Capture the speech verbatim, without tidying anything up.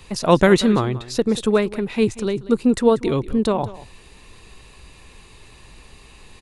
Yes, I'll bear it in mind, said Mister Wakeham hastily, looking toward the open door.